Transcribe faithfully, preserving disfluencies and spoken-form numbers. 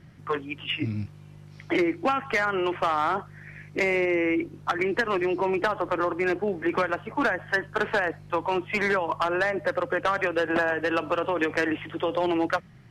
politici. Mm. E qualche anno fa, eh, all'interno di un comitato per l'ordine pubblico e la sicurezza, il prefetto consigliò all'ente proprietario del, del laboratorio, che è l'Istituto Autonomo